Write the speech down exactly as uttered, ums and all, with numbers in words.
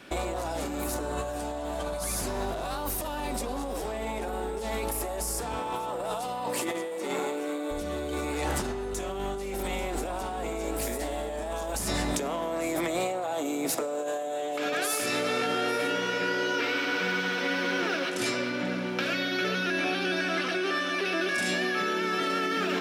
I'll find a way to make this all okay. Don't leave me like this. Don't leave me lifeless.